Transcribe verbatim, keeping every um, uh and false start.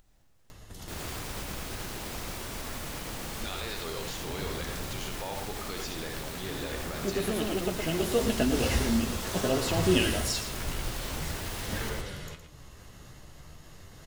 哪类的都有，所有类，就是包括科技类、农业类、软件类。这这全部都没谈到的是你，后来是相对应的东西。